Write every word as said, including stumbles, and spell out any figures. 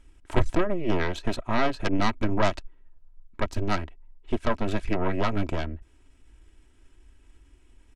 For thirty years his eyes had not been wet, but tonight he felt as if he were young again.